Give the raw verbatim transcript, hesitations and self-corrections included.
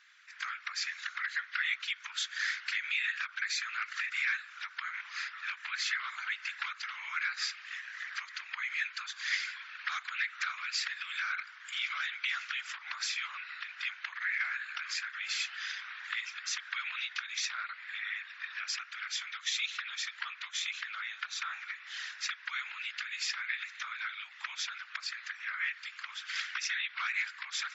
todo el paciente. Por ejemplo, hay equipos que miden la presión arterial, lo, podemos, lo puedes llevar las veinticuatro horas en todos tus movimientos, va conectado al celular y va enviando información en tiempo real al servicio. Eh, se puede monitorizar eh, la saturación de oxígeno, es decir, cuánto oxígeno hay en la sangre, se puede monitorizar el estado de la glucosa en los pacientes diabéticos, es decir, hay varias cosas